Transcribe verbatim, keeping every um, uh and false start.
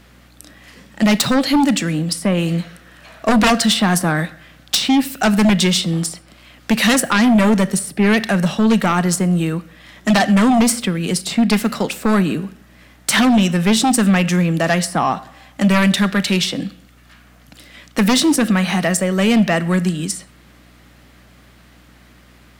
And I told him the dream, saying, O Belteshazzar, chief of the magicians, because I know that the spirit of the holy God is in you, and that no mystery is too difficult for you, tell me the visions of my dream that I saw, and their interpretation. The visions of my head as I lay in bed were these.